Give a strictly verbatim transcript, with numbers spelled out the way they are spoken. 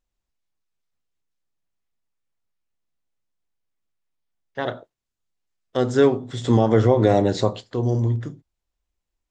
Cara, antes eu costumava jogar, né? Só que tomou muito.